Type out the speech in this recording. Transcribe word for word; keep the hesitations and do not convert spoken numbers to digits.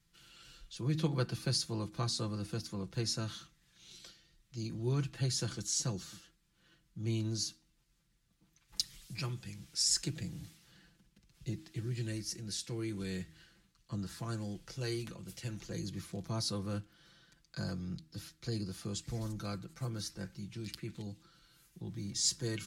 So when we talk about the festival of Passover, the festival of Pesach, the word Pesach itself means jumping, skipping. It originates in the story where on the final plague of the ten plagues before Passover, um, the plague of the firstborn, God promised that the Jewish people will be spared